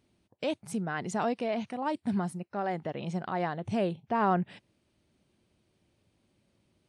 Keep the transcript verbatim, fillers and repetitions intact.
etsimään, niin sä oikein ehkä laittamaan sinne kalenteriin sen ajan, että hei, tää on